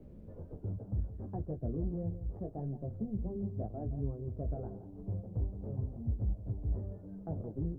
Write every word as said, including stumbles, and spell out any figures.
A Catalunya, setanta-cinc anys de ràdio en català. A Rubí,